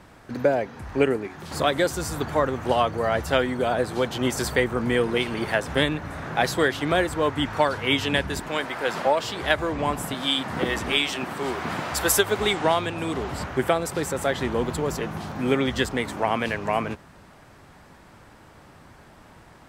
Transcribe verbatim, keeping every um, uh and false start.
The bag, literally. So I guess this is the part of the vlog where I tell you guys what Janice's favorite meal lately has been. I swear she might as well be part Asian at this point because all she ever wants to eat is Asian food, specifically ramen noodles. We found this place that's actually local to us. It literally just makes ramen and ramen.